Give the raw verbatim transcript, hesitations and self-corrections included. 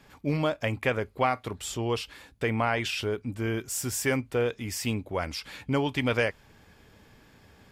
Uma em cada quatro pessoas tem mais de sessenta e cinco anos. Na última década,